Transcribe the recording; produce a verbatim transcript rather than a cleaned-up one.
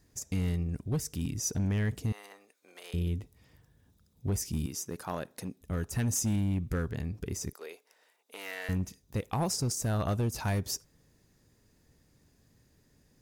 in whiskeys, American-made whiskeys. They call it, or Tennessee bourbon, basically. And they also sell other types